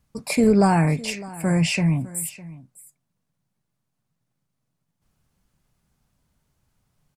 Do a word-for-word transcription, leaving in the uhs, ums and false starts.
Too large, too large for assurance. For assurance.